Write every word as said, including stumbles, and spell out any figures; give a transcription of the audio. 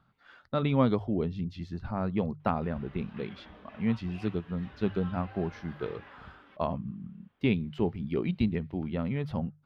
那另外一个互文性，其实它用大量的电影类型嘛，因为其实这个跟这跟它过去的嗯电影作品有一点点不一样，因为从